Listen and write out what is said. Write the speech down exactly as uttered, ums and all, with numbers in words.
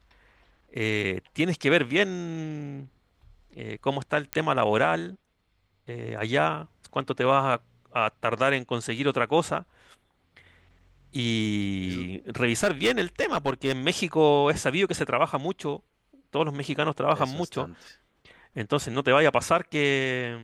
Eh, tienes que ver bien eh, cómo está el tema laboral eh, allá, cuánto te vas a, a tardar en conseguir otra cosa Eso, y revisar bien el tema, porque en México es sabido que se trabaja mucho, todos los mexicanos trabajan es mucho, bastante. entonces no te vaya a pasar que,